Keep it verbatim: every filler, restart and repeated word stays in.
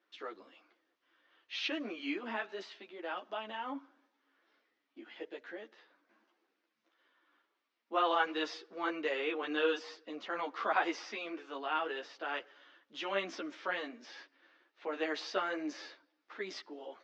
struggling. Shouldn't you have this figured out by now, you hypocrite? Well, on this one day, when those internal cries seemed the loudest, I joined some friends for their son's preschool.